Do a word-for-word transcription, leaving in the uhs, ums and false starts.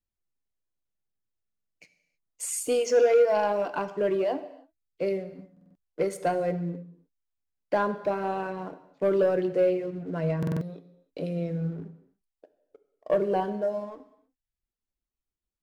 Sí, solo he ido a, a Florida. Eh, he estado en Tampa, Fort Lauderdale, Miami, em, Orlando